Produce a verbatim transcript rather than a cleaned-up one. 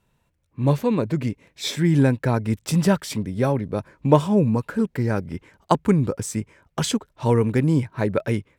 ꯃꯐꯝ ꯑꯗꯨꯒꯤ ꯁ꯭ꯔꯤꯂꯪꯀꯥꯒꯤ ꯆꯤꯟꯖꯥꯛꯁꯤꯡꯗ ꯌꯥꯎꯔꯤꯕ ꯃꯍꯥꯎ ꯃꯈꯜ ꯀꯌꯥꯒꯤ ꯑꯄꯨꯟꯕ ꯑꯁꯤ ꯑꯁꯨꯛ ꯍꯥꯎꯔꯝꯒꯅꯤ ꯍꯥꯏꯕ ꯑꯩ